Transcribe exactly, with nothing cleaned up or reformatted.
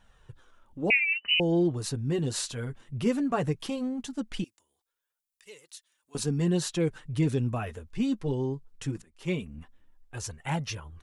Walpole was a minister given by the king to the people. Pitt was a minister given by the people to the king as an adjunct.